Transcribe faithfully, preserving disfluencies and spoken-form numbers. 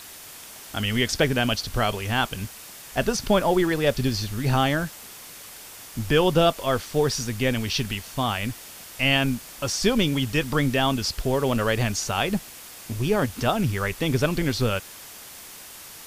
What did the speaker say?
I mean, we expected that much to probably happen. At this point, all we really have to do is just rehire, build up our forces again, and we should be fine. And assuming we did bring down this portal on the right-hand side, we are done here, I think, because I don't think there's a...